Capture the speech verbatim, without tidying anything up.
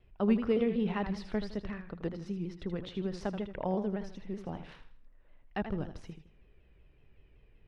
A week later he had his first attack of the disease to which he was subject all the rest of his life, epilepsy.